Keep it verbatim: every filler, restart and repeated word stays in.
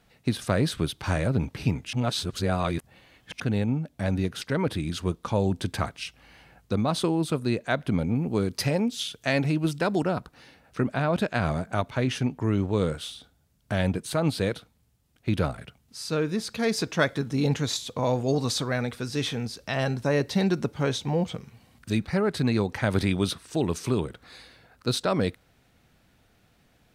His face was pale and pinched, and the extremities were cold to touch. The muscles of the abdomen were tense, and he was doubled up. From hour to hour, our patient grew worse, and at sunset, he died. So this case attracted the interest of all the surrounding physicians, and they attended the post-mortem. The peritoneal cavity was full of fluid. The stomach